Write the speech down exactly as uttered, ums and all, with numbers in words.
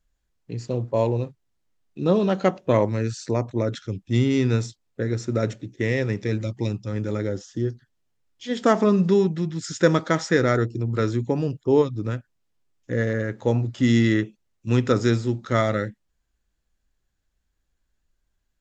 em São Paulo, né? Não na capital, mas lá pro lado de Campinas, pega cidade pequena, então ele dá plantão em delegacia. A gente estava falando do, do, do sistema carcerário aqui no Brasil como um todo, né? É como que muitas vezes o cara.